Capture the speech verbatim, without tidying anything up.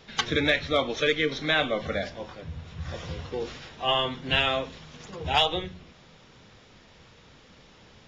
to the next level. So they gave us mad love for that. Okay. Okay, cool. Um, now, the album,